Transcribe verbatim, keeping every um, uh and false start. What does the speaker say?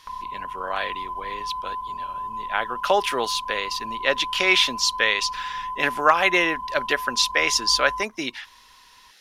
in a variety of ways, but, you know, in the agricultural space, in the education space, in a variety of different spaces. So I think the